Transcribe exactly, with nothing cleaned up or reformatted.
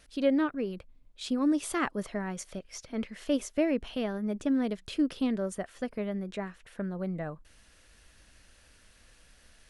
She did not read. She only sat with her eyes fixed, and her face very pale in the dim light of two candles that flickered in the draught from the window.